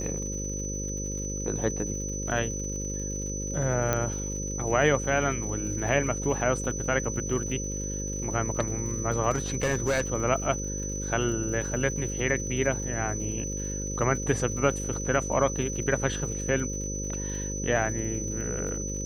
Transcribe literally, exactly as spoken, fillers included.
في الحتة دي. اي آه هو ايوه فعلا، والنهايه المفتوحه يا اسطى البتاع اللي كانت بتدور دي ما ما كان ما ظهرتش ان كانت وقعت ولا لا، خل خلتني في حيره كبيره يعني، وكمان تسببت في اختلاف اراء ك- كبيره فشخ في الفيلم يعني. آه،